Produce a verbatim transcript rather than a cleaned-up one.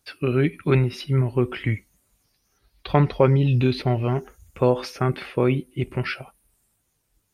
rue Onésime Reclus, trente-trois mille deux cent vingt Port-Sainte-Foy-et-Ponchat